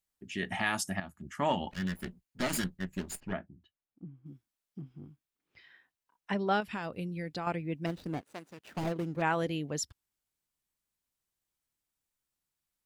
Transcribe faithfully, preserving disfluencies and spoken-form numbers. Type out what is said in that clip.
It has to have control. And if it doesn't, it feels threatened. Mm-hmm. Mm-hmm. I love how in your daughter you had mentioned that sense of trilinguality was